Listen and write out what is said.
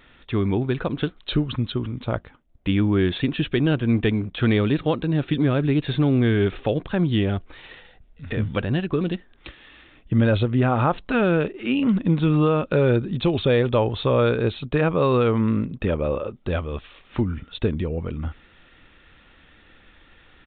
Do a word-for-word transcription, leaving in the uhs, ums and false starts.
Joey Moe, velkommen til. Tusind, tusind tak. Det er jo øh, sindssygt spændende, og den, den turnerer jo lidt rundt, den her film i øjeblikket, til sådan nogle øh, forpremierer. Mm-hmm. Hvordan er det gået med det? Jamen altså, vi har haft øh, en indtil videre øh, i to sale dog, så, øh, så det har været øh, det har været det har været fuldstændig overvældende.